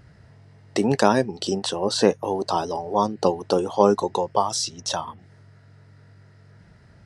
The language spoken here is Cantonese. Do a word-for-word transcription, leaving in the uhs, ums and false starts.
點解唔見左石澳大浪灣道對開嗰個巴士站